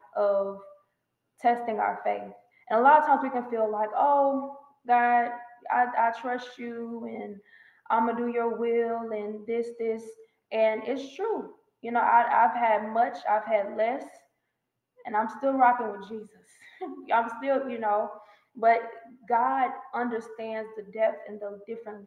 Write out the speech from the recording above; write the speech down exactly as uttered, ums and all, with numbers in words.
of testing our faith. And a lot of times we can feel like, oh, God, I, I trust you and I'm going to do your will and this, this. And it's true. You know, I, I've had much, I've had less, and I'm still rocking with Jesus. I'm still, you know, but God understands the depth and the different